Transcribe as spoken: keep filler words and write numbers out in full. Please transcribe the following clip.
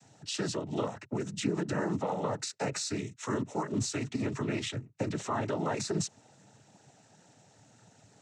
Chiseled look with Juvederm Volux X C for important safety information and to find a license.